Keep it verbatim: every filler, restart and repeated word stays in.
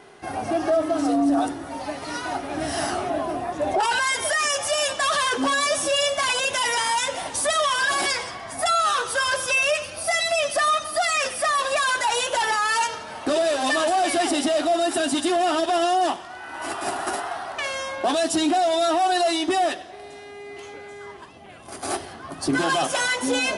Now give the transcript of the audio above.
我们最近都很关心的一个人，是我们宋主席生命中最重要的一个人。各位，我们万水姐姐跟我们讲几句话好不好？我们请看我们后面的影片，请播放。